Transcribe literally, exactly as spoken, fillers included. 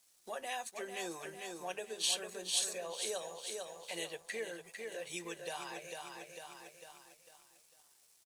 One afternoon, one of his servants fell ill, and it appeared that he would die.